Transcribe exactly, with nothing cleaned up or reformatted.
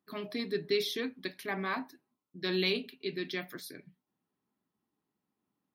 comtés de Deschutes, de Klamath, de Lake et de Jefferson.